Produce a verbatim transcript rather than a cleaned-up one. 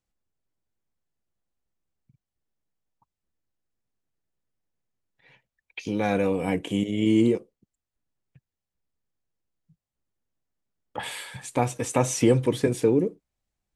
Claro, aquí estás, estás cien por ciento seguro.